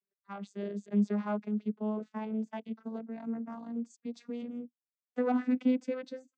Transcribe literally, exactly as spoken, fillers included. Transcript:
houses. And so how can people find that equilibrium or balance between the one hundred K two, which is